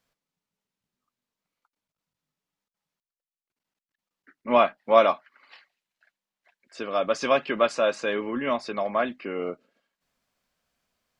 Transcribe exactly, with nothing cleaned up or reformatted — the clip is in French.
Ouais, voilà. C'est vrai. Bah, c'est vrai que bah, ça, ça évolue, hein, c'est normal que